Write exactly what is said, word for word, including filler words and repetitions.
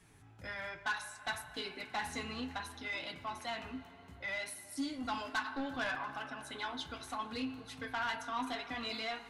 euh, parce, parce qu'elle était passionnée, parce qu'elle pensait à nous. Euh, si dans mon parcours euh, en tant qu'enseignante, je peux ressembler ou je peux faire la différence avec un élève